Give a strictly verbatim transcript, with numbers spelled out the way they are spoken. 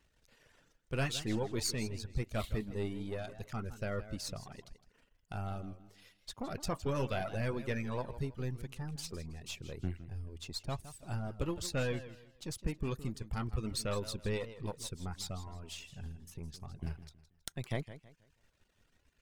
But actually what we're seeing is a pickup in the, uh, the kind of therapy side. Um, it's quite a tough world out there. We're getting a lot of people in for counselling, actually, mm-hmm. uh, which is tough. Uh, but also just people looking to pamper themselves a bit, lots of massage and things like that. Okay.